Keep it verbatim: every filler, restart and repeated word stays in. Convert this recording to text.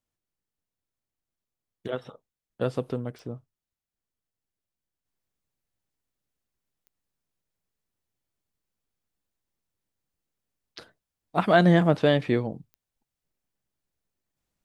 يا س... يا سبت الماكس ده. احمد، انا احمد فاهم فيهم.